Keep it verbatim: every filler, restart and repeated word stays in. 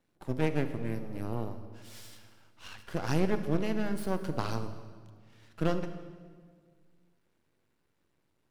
고백을 보면요, 그 아이를 보내면서 그 마음, 그런데